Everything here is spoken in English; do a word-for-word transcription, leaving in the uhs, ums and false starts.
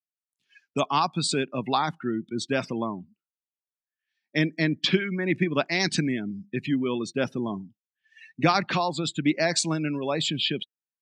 The opposite of life group is death alone. And, and too many people, the antonym, if you will, is death alone. God calls us to be excellent in relationships.